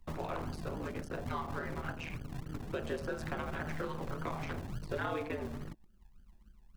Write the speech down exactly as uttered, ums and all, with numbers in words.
bottom still, like I said, not very much, but just as kind of an extra little precaution. So now we can